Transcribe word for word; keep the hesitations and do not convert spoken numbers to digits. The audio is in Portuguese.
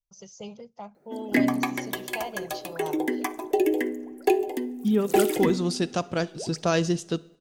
Você sempre tá com um exercício diferente lá. E outra coisa, você tá, pra... você tá exercitando